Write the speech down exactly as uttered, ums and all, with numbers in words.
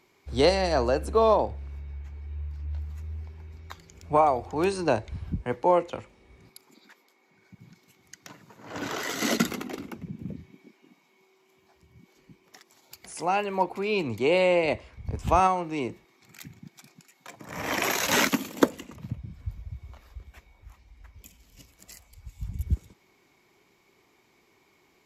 Yeah, let's go! Wow, who is the reporter? Lightning McQueen, yeah! I found it!